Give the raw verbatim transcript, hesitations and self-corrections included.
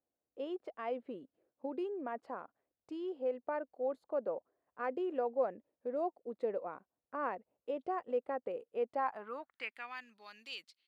H ᱟᱭ ᱵᱷᱤ ᱦᱩᱰᱤᱧ ᱢᱟᱪᱷᱟ T helper course ᱠᱚᱫᱚ ᱟᱹᱰᱤ ᱞᱚᱜᱚᱱ ᱨᱳᱜᱽ ᱩᱪᱟᱹᱲᱚᱜᱼᱟ ᱟᱨ ᱮᱴᱟᱜ ᱞᱮᱠᱟᱛᱮ ᱮᱴᱟᱜ ᱨᱳᱜᱽ ᱴᱮᱠᱟᱣᱟᱱ ᱵᱚᱱᱫᱮᱡ